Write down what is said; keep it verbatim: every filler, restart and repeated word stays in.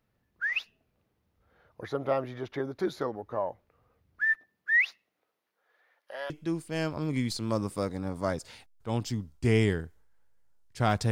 Or sometimes you just hear the two-syllable call. And do, fam, I'm gonna give you some motherfucking advice. Don't you dare try to take